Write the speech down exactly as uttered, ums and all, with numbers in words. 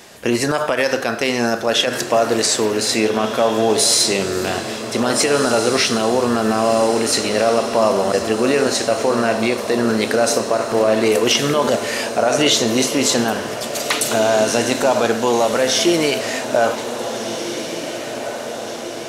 Приведена в порядок контейнерная площадка по адресу улицы Ермака, восемь. Демонтирована разрушенная урна на улице Генерала Павлова. Отрегулирован светофорный объект именно Некрасова парковая аллея. Очень много различных действительно за декабрь было обращений.